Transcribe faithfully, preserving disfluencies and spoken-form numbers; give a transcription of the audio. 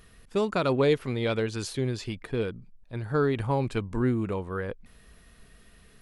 Phil got away from the others as soon as he could, and hurried home to brood over it.